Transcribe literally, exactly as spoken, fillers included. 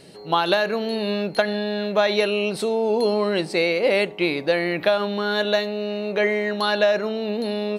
மலரும் தன்வயல் சூழ் சேற்றிதழ் கமலங்கள் மலரும்